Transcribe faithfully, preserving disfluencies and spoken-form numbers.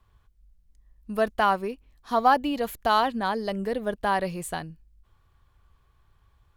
ਵਰਤਾਵੇ ਹਵਾ ਦੀ ਰਫ਼ਤਾਰ ਨਾਲ ਲੰਗਰ ਵਰਤਾ ਰਹੇ ਸਨ.